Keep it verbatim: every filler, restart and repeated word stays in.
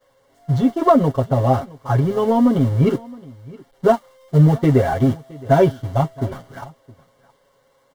直場の方はありのままに見るが表であり、大非バックな裏。